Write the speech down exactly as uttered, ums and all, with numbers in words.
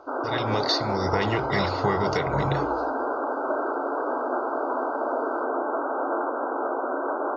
Para el máximo de daño, el juego termina.